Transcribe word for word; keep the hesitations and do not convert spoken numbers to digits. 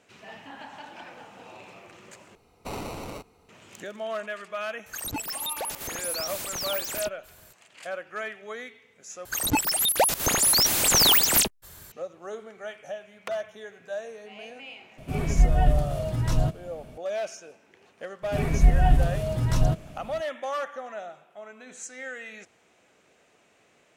Good morning, everybody. Good. I hope everybody's had a had a great week. So, Brother Reuben, great to have you back here today. Amen. Amen. So uh, I feel blessed that everybody's here today. I'm going to embark on a on a new series